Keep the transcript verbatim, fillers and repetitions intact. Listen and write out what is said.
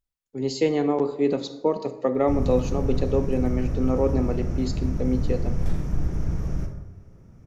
Внесение новых видов спорта в программу должно быть одобрено Международным олимпийским комитетом.